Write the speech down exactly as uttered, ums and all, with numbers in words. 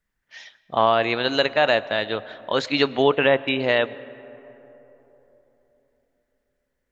और ये मतलब लड़का रहता है जो, और उसकी जो बोट रहती है।